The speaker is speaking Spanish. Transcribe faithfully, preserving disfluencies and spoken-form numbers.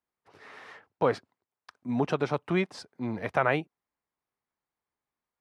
Pues muchos de esos tweets mm, están ahí.